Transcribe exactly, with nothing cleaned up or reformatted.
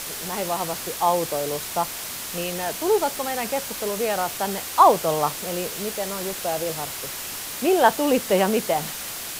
näin vahvasti autoilusta, niin tulivatko meidän keskusteluvieraat tänne autolla? Eli miten on Jukka ja Vilhartti? Millä tulitte ja miten?